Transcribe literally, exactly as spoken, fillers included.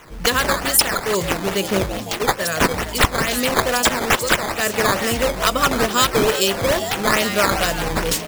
जहाँ तो अपने स्टेप को ये देखिए इस तरह से इस लाइन में इस तरह से हम इसको सेट करके रख लेंगे। अब हम यहाँ पे एक लाइन ड्रा कर लेंगे।